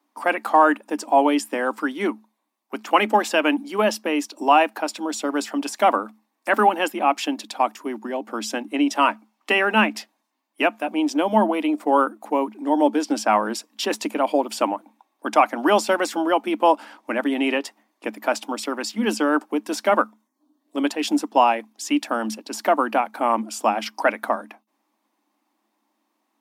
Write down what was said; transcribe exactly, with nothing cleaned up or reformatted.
credit card that's always there for you. With twenty-four seven U S-based live customer service from Discover, everyone has the option to talk to a real person anytime, day or night. Yep, that means no more waiting for, quote, normal business hours just to get a hold of someone. We're talking real service from real people whenever you need it. Get the customer service you deserve with Discover. Limitations apply. See terms at discover.com slash credit card.